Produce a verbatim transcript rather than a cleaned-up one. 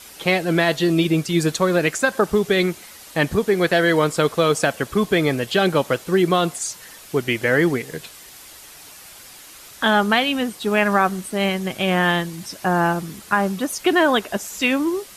can't imagine needing to use a toilet except for pooping, and pooping with everyone so close after pooping in the jungle for three months would be very weird. Uh, my name is Joanna Robinson, and um, I'm just gonna like assume